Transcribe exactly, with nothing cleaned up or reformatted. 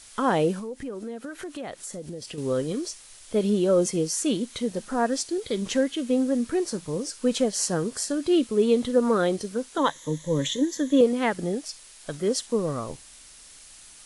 "I hope he'll never forget," said Mister Williams, "that he owes his seat to the Protestant and Church of England principles which have sunk so deeply into the minds of the thoughtful portions of the inhabitants of this borough."